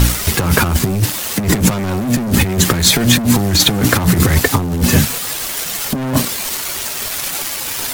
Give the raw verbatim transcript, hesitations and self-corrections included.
dot coffee, and you can find my LinkedIn page by searching for Stoic Coffee Break on LinkedIn. Now,